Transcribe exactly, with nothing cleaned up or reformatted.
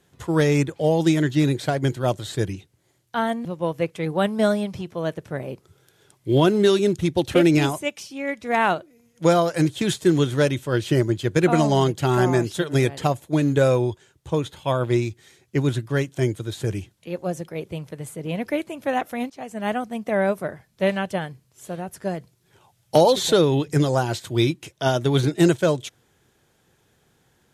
parade, all the energy and excitement throughout the city. Unbelievable victory. One million people at the parade. One million people turning out. fifty-six-year drought. Well, and Houston was ready for a championship. It had been oh a long time, gosh, and certainly a tough window post-Harvey. It was a great thing for the city. It was a great thing for the city and a great thing for that franchise, and I don't think they're over. They're not done, so that's good. Also, in the last week, uh, there was an N F L